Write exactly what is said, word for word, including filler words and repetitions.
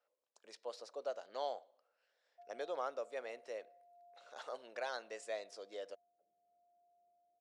Risposta scontata, no. La mia domanda ovviamente ha un grande senso dietro.